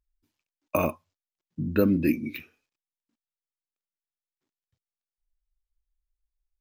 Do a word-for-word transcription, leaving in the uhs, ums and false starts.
à Damdeg.